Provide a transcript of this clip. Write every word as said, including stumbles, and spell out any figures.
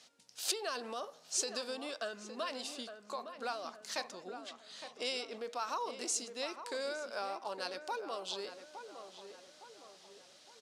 Finalement, c'est devenu un magnifique coq blanc à crête rouge et mes parents ont décidé qu'on euh, n'allait pas le manger.